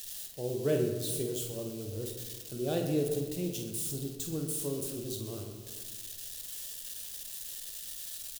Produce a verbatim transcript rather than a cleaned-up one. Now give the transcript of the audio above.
Already his fears were on the alert, and the idea of contagion flitted to and fro through his mind.